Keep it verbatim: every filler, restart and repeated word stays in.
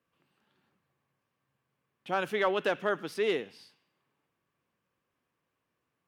Trying to figure out what that purpose is.